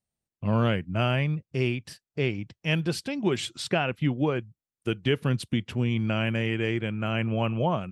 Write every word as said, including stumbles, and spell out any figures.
All right, nine eight eight. And distinguish, Scott, if you would, the difference between nine eight eight and nine one one.